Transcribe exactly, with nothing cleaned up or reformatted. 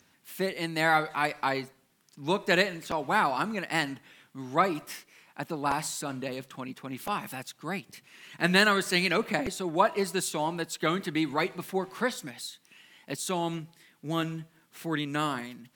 fit in there. I, I, I looked at it and saw, wow, I'm going to end right at the last Sunday of twenty twenty-five. That's great. And then I was thinking, okay, so what is the psalm that's going to be right before Christmas? It's Psalm one forty-nine.